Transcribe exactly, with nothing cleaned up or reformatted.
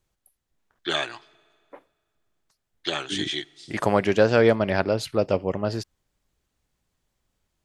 Claro, claro, sí, Y, sí. y como yo ya sabía manejar las plataformas,